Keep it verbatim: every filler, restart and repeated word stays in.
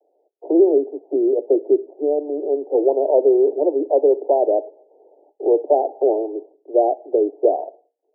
clearly to see if they could can me into one of other one of the other products or platforms that they sell.